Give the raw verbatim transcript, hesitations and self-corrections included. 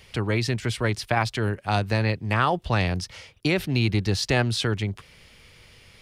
to raise interest rates faster uh, than it now plans, if needed, to stem surging